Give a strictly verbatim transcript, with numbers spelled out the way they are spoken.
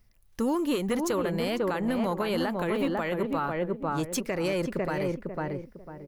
தூங்கி எந்திரிச்ச உடனே கண்ணு முகம் எல்லாம் கழுவி பழகுப்பா. எச்சிக்கரையா இருக்கு பாரு.